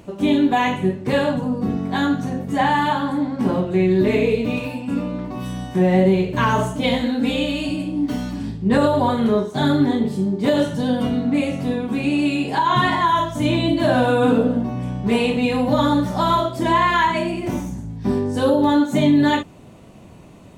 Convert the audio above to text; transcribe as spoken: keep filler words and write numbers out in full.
Looking back, the girl who'd come to town, lovely lady, pretty as can be. No one knows unmentioned, just a mystery. I have seen her maybe once or twice, so once in a